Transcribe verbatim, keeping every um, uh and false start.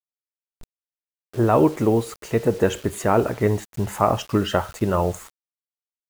Lautlos klettert der Spezialagent den Fahrstuhlschacht hinauf.